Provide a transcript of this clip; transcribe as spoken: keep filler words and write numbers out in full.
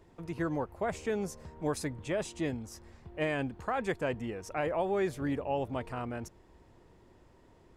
I'd love to hear more questions, more suggestions, and project ideas. I always read all of my comments.